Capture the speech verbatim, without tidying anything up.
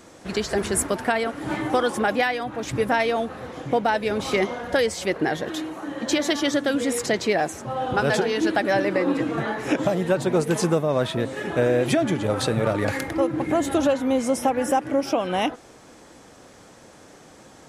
Gdzieś tam się spotkają, porozmawiają, pośpiewają, pobawią się. To jest świetna rzecz. I cieszę się, że to już jest trzeci raz. Mam dlaczego? nadzieję, że tak dalej będzie. Pani dlaczego zdecydowała się e, wziąć udział w senioraliach? To po prostu, żeśmy zostały zaproszone.